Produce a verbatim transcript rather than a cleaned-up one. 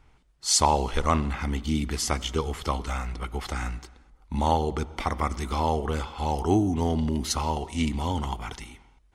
ساحران همگی به سجده افتادند و گفتند ما به پروردگار هارون و موسی ایمان آوردیم.